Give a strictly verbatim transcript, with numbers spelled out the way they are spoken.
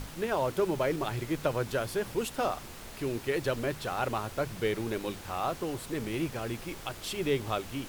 अपने ऑटोमोबाइल माहिर की तवज्जो से खुश था, क्योंकि जब मैं चार माह तक बैरून मुल्क था तो उसने मेरी गाड़ी की अच्छी देखभाल की।